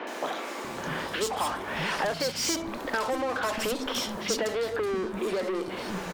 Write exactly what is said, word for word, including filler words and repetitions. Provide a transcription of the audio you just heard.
Voilà. Je crois. Alors c'est aromographique, c'est-à-dire qu'il y a des